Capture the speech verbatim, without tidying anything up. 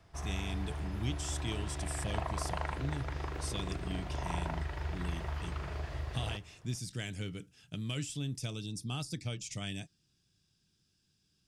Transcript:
Understand which skills to focus on so that you can lead people. Hi, this is Grant Herbert, Emotional Intelligence Master Coach Trainer.